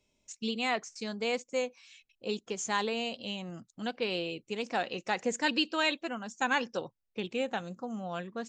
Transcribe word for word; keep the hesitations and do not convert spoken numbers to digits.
línea de acción de este, el que sale en uno que tiene el, el que es calvito él, pero no es tan alto, que él tiene también como algo